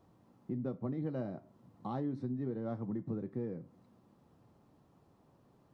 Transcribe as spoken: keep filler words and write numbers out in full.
இந்த பணிகளை ஆய்வு செஞ்சு விரைவாக முடிப்பதற்கு